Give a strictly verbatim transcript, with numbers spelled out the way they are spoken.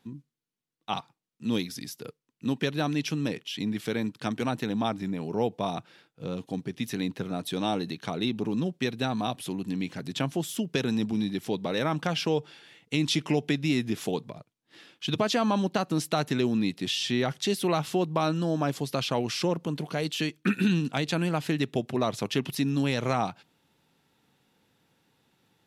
A, nu există. Nu pierdeam niciun meci, indiferent campionatele mari din Europa, competițiile internaționale de calibru, nu pierdeam absolut nimic. Deci am fost super înnebunit de fotbal, eram ca și o enciclopedie de fotbal. Și după aceea m-am mutat în Statele Unite și accesul la fotbal nu a mai fost așa ușor, pentru că aici, aici nu e la fel de popular, sau cel puțin nu era.